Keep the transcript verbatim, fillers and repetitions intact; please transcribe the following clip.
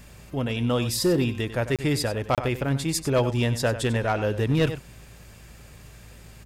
unei noi serii de cateheze ale Papei Francisc la audiența generală de miercuri.